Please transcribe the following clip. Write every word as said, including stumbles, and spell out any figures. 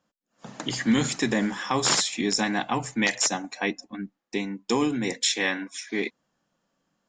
Ich möchte dem Haus für seine Aufmerksamkeit und den Dolmetschern für